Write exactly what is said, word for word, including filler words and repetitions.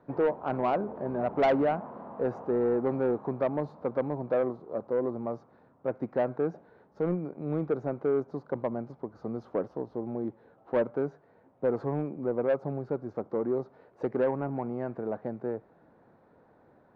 Anual en la playa, este, donde juntamos, tratamos de juntar a, los, a todos los demás practicantes. Son muy interesantes estos campamentos porque son de esfuerzo, son muy fuertes, pero son de verdad son muy satisfactorios. Se crea una armonía entre la gente